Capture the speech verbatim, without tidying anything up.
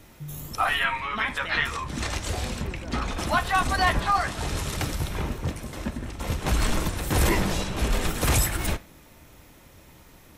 I am moving the payload. Watch out for that turret!